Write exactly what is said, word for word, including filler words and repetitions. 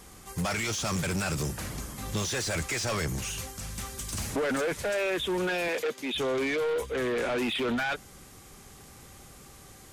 Barrio San Bernardo. Don César, ¿qué sabemos? Bueno, este es un eh, episodio eh, adicional